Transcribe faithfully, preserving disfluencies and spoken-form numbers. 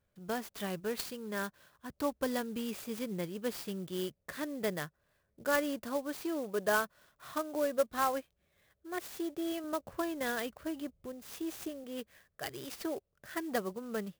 Bus ꯗ꯭ꯔꯥꯏꯕꯔꯁꯤꯡꯅ ꯑꯇꯣꯞꯄ ꯂꯝꯕꯤ ꯁꯤꯖꯤꯟꯅꯔꯤꯕꯁꯤꯡꯒꯤ ꯈꯟꯗꯅ ꯒꯥꯔꯤ ꯊꯧꯕꯁꯤ ꯎꯕꯗ ꯍꯪꯒꯣꯏꯕ ꯐꯥꯎꯏ꯫ ꯃꯁꯤꯗꯤ ꯃꯈꯣꯏꯅ ꯑꯩꯈꯣꯏꯒꯤ ꯄꯨꯟꯁꯤꯁꯤꯡꯒꯤ ꯀꯔꯤꯁꯨ ꯈꯟꯗꯕꯒꯨꯝꯕꯅꯤ꯫